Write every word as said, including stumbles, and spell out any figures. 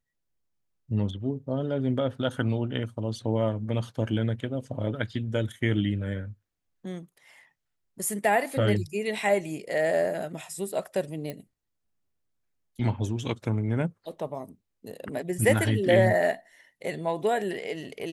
مظبوط. اه لازم بقى في الاخر نقول ايه، خلاص هو ربنا اختار لنا كده فاكيد ده الخير لينا يعني. مم. بس انت عارف ان طيب. الجيل الحالي آه، محظوظ اكتر مننا. محظوظ اكتر مننا. اه طبعا. من بالذات ناحية ال- ايه؟ الموضوع